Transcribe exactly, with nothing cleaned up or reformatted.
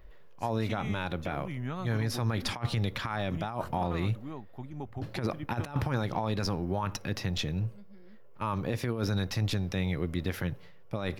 Ollie got mad about. You know what I mean? So I'm like talking to Kai about Ollie, because at that point, like Ollie doesn't want attention. Mm-hmm. Um, if it was an attention thing, it would be different. But like